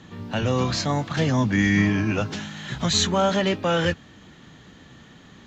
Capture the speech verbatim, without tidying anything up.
Alors sans préambule, un soir elle est partie.